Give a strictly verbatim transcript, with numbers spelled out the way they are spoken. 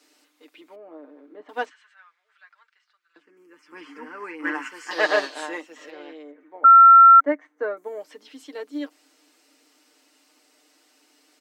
Et puis bon, euh, mais enfin, ça, ça, ça ouvre la grande question de la féminisation. Oui, ah oui, voilà. Ça, c'est, c'est, c'est, c'est bon. Texte, bon, c'est difficile à dire.